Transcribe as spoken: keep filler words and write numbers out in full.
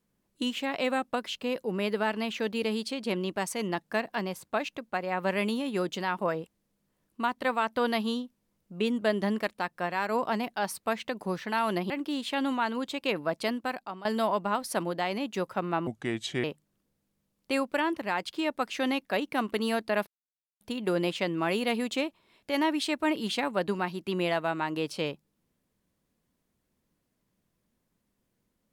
ઈશા એવા પક્ષ કે ઉમેદવારને શોધી રહી છે જેમની પાસે નક્કર અને સ્પષ્ટ પર્યાવરણીય યોજના હોય. માત્ર વાતો નહીં, બિનબંધન કરતા કરારો અને અસ્પષ્ટ ઘોષણાઓ નહીં. કારણ કે ઈશાનું માનવું છે કે વચન પર અમલનો અભાવ સમુદાયને જોખમમાં મૂકે છે. તે ઉપરાંત રાજકીય પક્ષોને કઈ કંપનીઓ તરફથી ડોનેશન મળી રહ્યું છે તેના વિશે પણ ઈશા વધુ માહિતી મેળવવા માંગે છે.